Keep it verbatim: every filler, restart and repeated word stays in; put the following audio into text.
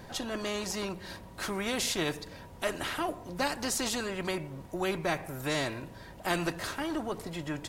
Such an amazing career shift, and how that decision that you made way back then, and the kind of work that you do